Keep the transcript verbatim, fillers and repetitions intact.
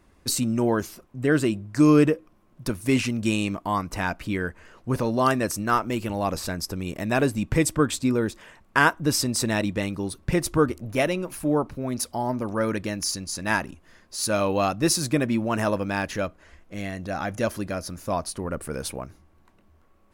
See North, there's a good division game on tap here with a line that's not making a lot of sense to me, and that is the Pittsburgh Steelers at the Cincinnati Bengals. Pittsburgh getting four points on the road against Cincinnati. So uh, this is going to be one hell of a matchup, and uh, I've definitely got some thoughts stored up for this one.